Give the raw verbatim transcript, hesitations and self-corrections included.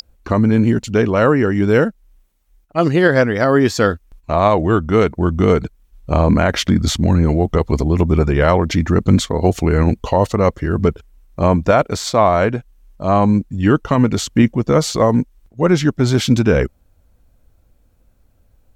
coming in here today. Larry, are you there? I'm here, Henry. How are you, sir? Ah, we're good. We're good. Um, actually, this morning I woke up with a little bit of the allergy dripping, so hopefully I don't cough it up here. But um, that aside, um, you're coming to speak with us. Um, what is your position today?